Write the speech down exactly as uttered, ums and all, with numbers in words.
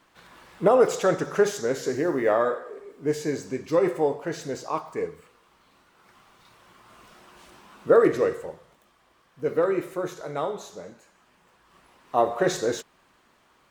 Now let's turn to Christmas. So here we are. This is the joyful Christmas octave. Very joyful. The very first announcement of Christmas